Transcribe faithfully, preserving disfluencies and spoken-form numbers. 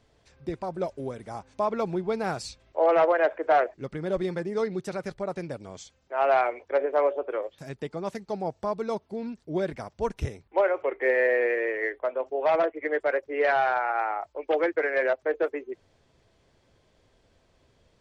de Pablo Huerga. Pablo, muy buenas. Hola, buenas, ¿qué tal? Lo primero, bienvenido y muchas gracias por atendernos. Nada, gracias a vosotros. Te conocen como Pablo Kun Huerga, ¿por qué? Bueno, porque cuando jugaba sí que me parecía un poco él, pero en el aspecto físico.